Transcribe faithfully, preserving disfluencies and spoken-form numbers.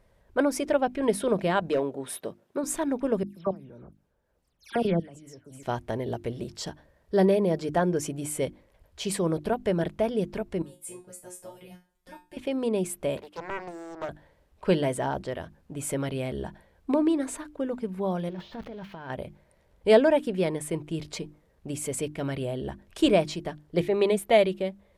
ma non si trova più nessuno che abbia un gusto, non sanno quello che vogliono. Mariella si è soddisfatta nella pelliccia. La nene, agitandosi, disse: ci sono troppe martelli e troppe mizzi in questa storia, troppe femmine isteriche. Momina. Quella esagera, disse Mariella. Momina sa quello che vuole, lasciatela fare. E allora chi viene a sentirci? Disse secca Mariella. Chi recita? Le femmine isteriche?